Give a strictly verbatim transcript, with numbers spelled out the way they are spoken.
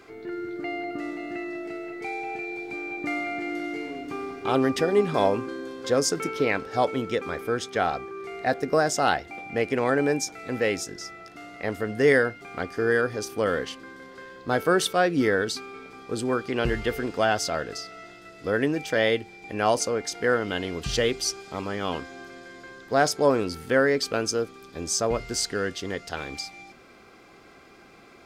On returning home, Joseph DeCamp helped me get my first job at the Glass Eye, making ornaments and vases. And from there, my career has flourished. My first five years was working under different glass artists, learning the trade and also experimenting with shapes on my own. Glass blowing was very expensive and somewhat discouraging at times.